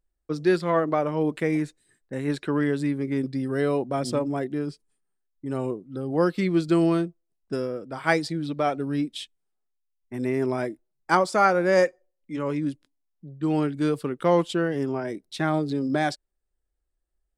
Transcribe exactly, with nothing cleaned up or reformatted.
was disheartened by the whole case, that his career is even getting derailed by mm-hmm. something like this. You know, the work he was doing, the the heights he was about to reach. And then, like, outside of that, you know, he was doing good for the culture and, like, challenging mass